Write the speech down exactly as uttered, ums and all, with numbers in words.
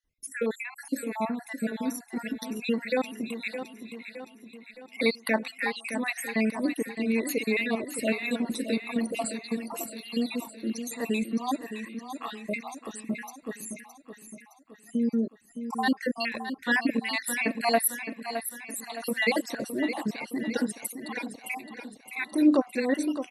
Tenemos un equilibrio, el capitalismo es la industria, se lleva mucho tiempo en el socialismo, entonces,